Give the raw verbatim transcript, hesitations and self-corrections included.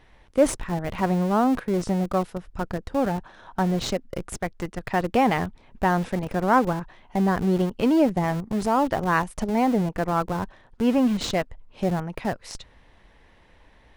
This pirate, having long cruised in the Gulf of Pacatora on the ship expected to Cartagena, bound for Nicaragua, and not meeting any of them, resolved at last to land in Nicaragua, leaving his ship hid on the coast.